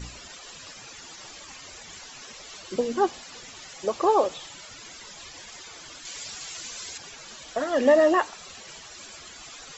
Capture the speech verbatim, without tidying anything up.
بالظبط، نقاش. اه لا لا لا